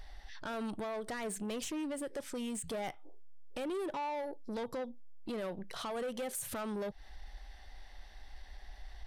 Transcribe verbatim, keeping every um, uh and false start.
Um, well, guys, make sure you visit the Fleas. Get any and all local, you know, holiday gifts from local